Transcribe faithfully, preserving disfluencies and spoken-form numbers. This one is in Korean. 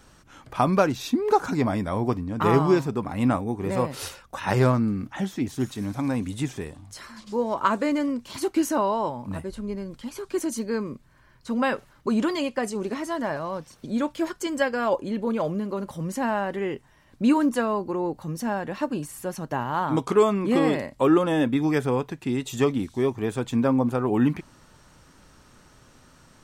반발이 심각하게 많이 나오거든요. 아. 내부에서도 많이 나오고 그래서 네. 과연 할 수 있을지는 상당히 미지수예요. 자, 뭐 아베는 계속해서 네. 아베 총리는 계속해서 지금 정말 뭐 이런 얘기까지 우리가 하잖아요. 이렇게 확진자가 일본이 없는 거는 검사를 미온적으로 검사를 하고 있어서다. 뭐 그런 예. 그 언론에 미국에서 특히 지적이 있고요. 그래서 진단 검사를 올림픽